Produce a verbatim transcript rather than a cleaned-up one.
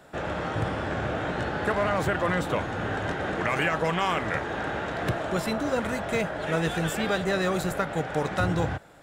¿Qué podrán hacer con esto? Una diagonal. Pues sin duda, Enrique, la defensiva el día de hoy se está comportando